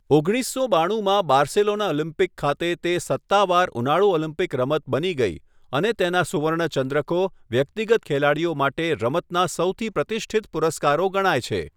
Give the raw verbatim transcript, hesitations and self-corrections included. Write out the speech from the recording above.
ઓગણીસસો બાણુંમાં Barcelona Olympic ખાતે તે સત્તાવાર ઉનાળુ ઓલિમ્પિક રમત બની ગઈ અને તેના સુવર્ણ ચંદ્રકો વ્યક્તિગત ખેલાડીઓ માટે રમતના સૌથી પ્રતિષ્ઠિત પુરસ્કારો ગણાય છે.